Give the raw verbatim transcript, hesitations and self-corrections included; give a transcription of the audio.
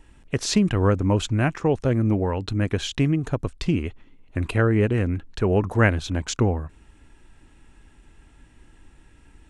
It seemed to her the most natural thing in the world to make a steaming cup of tea and carry it in to old Grannis next door.